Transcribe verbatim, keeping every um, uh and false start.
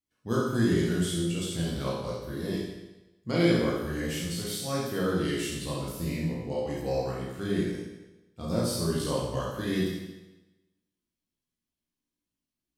We're creators who just can't help but create. Many of our creations are slight variations on the theme of what we've already created, and that's the result of our creativity.